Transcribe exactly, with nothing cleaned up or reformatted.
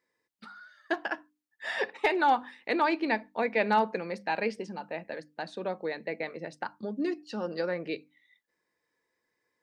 En ole, en ole ikinä oikein nauttinut mistään ristisanatehtävistä tai sudokujen tekemisestä, mutta nyt se on jotenkin